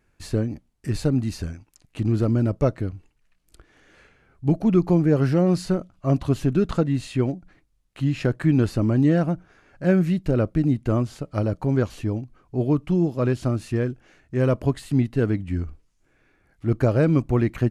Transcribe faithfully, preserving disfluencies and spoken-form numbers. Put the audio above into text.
Saint et Samedi Saint, qui nous amène à Pâques. Beaucoup de convergences entre ces deux traditions qui, chacune à sa manière, invitent à la pénitence, à la conversion, au retour à l'essentiel et à la proximité avec Dieu. Le carême, pour les chrétiens,